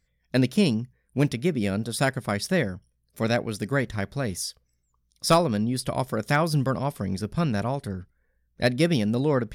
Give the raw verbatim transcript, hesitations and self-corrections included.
And the king went to Gibeon to sacrifice there, for that was the great high place. Solomon used to offer a thousand burnt offerings upon that altar. At Gibeon the Lord appeared